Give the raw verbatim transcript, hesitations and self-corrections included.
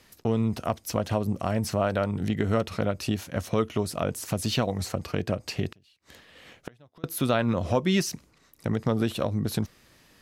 Und ab zweitausendeins war er dann, wie gehört, relativ erfolglos als Versicherungsvertreter tätig. Vielleicht noch kurz zu seinen Hobbys, damit man sich auch ein bisschen